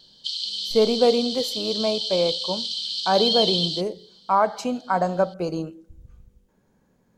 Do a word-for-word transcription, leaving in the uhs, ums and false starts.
செறிவறிந்து சீர்மை பயக்கும் அறிவறிந்து ஆற்றின் அடங்கப் பெறின்.